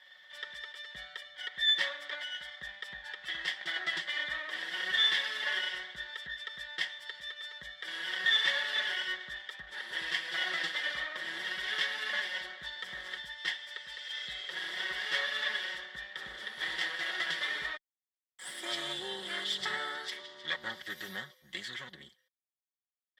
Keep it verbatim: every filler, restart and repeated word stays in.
La banque de demain, dès aujourd'hui.